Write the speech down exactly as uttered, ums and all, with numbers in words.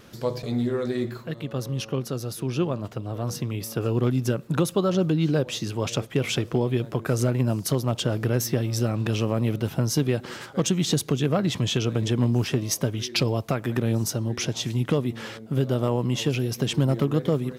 Ekipa z Miskolca zasłużyła na ten awans i miejsce w Eurolidze. Gospodarze byli lepsi, zwłaszcza w pierwszej połowie. Pokazali nam, co znaczy agresja i zaangażowanie w defensywie. Oczywiście spodziewaliśmy się, że będziemy musieli stawić czoła tak grającemu przeciwnikowi. Wydawało mi się, że jesteśmy na to gotowi.